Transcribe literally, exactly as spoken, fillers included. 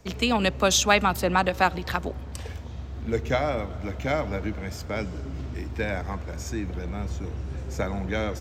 On n'a pas le choix éventuellement de faire les travaux. Le cœur, le cœur de la rue principale était à remplacer vraiment sur sa longueur.